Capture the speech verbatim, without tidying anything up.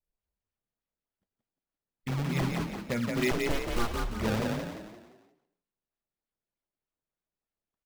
Template